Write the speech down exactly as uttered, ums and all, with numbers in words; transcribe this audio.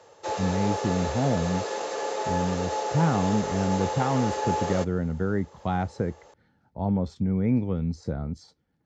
amazing homes in this town, and the town is put together in a very classic, almost New England sense.